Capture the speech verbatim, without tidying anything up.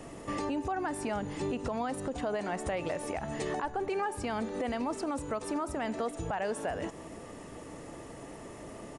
información y cómo escuchó de nuestra iglesia. A continuación, tenemos unos próximos eventos para ustedes.